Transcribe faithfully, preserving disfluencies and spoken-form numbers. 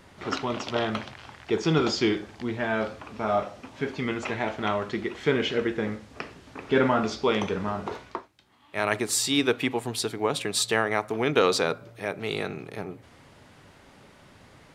because once Van gets into the suit, we have about fifteen minutes to half an hour to get finish everything, get him on display, and get him on. And I could see the people from Pacific Western staring out the windows at, at me, and, and